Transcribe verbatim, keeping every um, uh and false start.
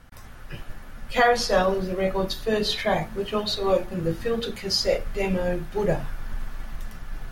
"Carousel" is the record's first track, which also opened the Filter Cassette demo "Buddha".